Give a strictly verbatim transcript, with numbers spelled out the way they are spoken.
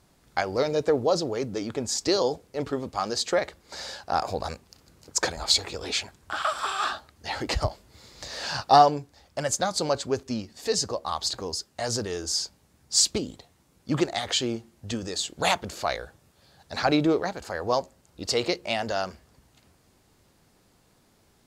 I learned that there was a way that you can still improve upon this trick. Uh, hold on, it's cutting off circulation. Ah, there we go. Um, and it's not so much with the physical obstacles as it is speed. You can actually do this rapid fire. And how do you do it rapid fire? Well, you take it and um,